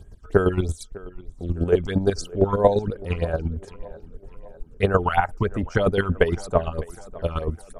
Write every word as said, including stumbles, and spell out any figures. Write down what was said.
live in this world and interact with each other based off of